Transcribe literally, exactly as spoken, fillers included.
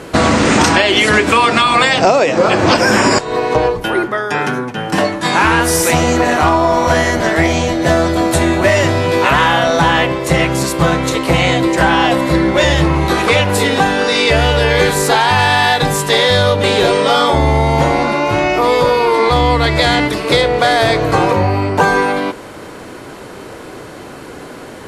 Hey, you recording all that? Oh, yeah. Free bird. I've seen it all and there ain't nothing to it. I like Texas, but you can't drive through it. You get to the other side and still be alone. Oh, Lord, I got to get back home.